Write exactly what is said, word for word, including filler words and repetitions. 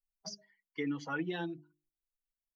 que nos habían